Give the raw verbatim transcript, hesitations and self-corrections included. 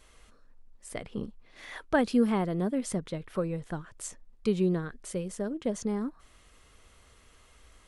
said he. "But you had another subject for your thoughts. Did you not say so just now?"